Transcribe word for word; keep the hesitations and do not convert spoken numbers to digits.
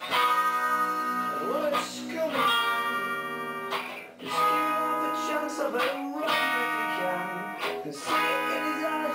What's going on? Just give up a chance of a rock if you can.